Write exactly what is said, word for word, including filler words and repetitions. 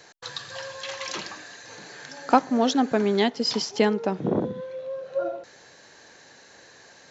Как можно поменять ассистента?